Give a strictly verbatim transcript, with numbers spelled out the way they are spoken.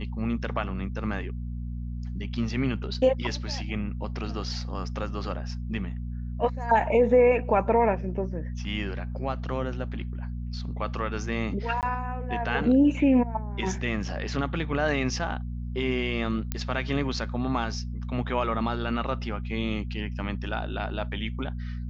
hay como un intervalo, un intermedio de quince minutos y después siguen otros dos, otras dos horas. Dime. O sea, es de cuatro horas entonces. Sí, dura cuatro horas la película. Son cuatro horas de, wow, de tan buenísima. Es densa. Es una película densa. Eh, es para quien le gusta como más, como que valora más la narrativa que, que directamente la, la, la película.